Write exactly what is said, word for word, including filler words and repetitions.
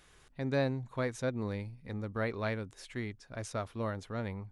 And then, quite suddenly, in the bright light of the street, I saw Florence running.